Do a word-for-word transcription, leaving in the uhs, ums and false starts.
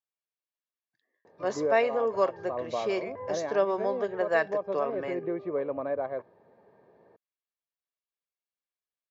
L'espai del Gorg de Creixell es troba molt degradat actualment.